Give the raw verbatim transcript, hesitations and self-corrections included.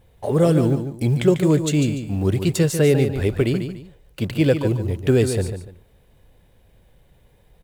పావురాలు ఇంట్లోకి వచ్చి మురికి చేస్తాయని భయపడి కిటికీలకు నెట్ వేశాను.